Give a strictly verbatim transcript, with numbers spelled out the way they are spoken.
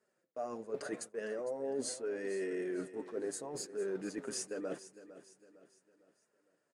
par votre expérience et vos connaissances de, des écosystèmes.